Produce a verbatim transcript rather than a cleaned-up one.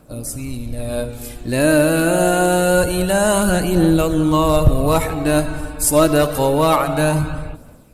أصيلا لا إله إلا الله وحده صدق وعده